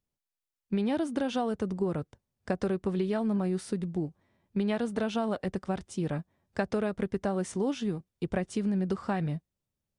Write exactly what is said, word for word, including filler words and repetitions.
Меня раздражал этот город, который повлиял на мою судьбу. Меня раздражала эта квартира, которая пропиталась ложью и противными духами.